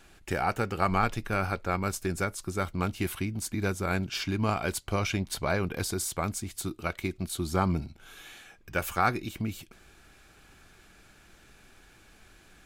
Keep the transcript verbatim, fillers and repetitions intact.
Theaterdramatiker hat damals den Satz gesagt, manche Friedenslieder seien schlimmer als Pershing zwei und S S zwanzig Raketen zusammen. Da frage ich mich,